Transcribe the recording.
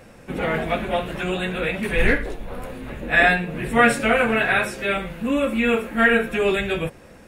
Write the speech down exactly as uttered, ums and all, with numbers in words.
I'll talk about the Duolingo Incubator. And before I start, I want to ask, um, who of you have heard of Duolingo before?